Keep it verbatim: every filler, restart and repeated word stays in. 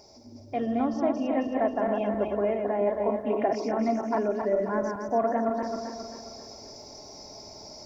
El no seguir el tratamiento puede traer complicaciones a los demás órganos.